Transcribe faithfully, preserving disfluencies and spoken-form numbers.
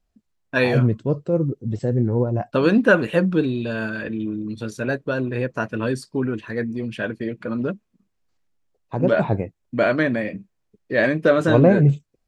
قاعد ايوه. متوتر بسبب ان هو لا. طب انت بتحب ال- المسلسلات بقى اللي هي بتاعت الهاي سكول والحاجات دي ومش عارف ايه والكلام ده؟ حاجات بقى وحاجات. بأمانة يعني. يعني انت والله مثلا يعني